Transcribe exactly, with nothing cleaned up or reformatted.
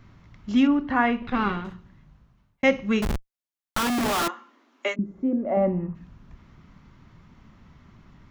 Liu Tai Ka, Hedwig Anwar, and Sim N.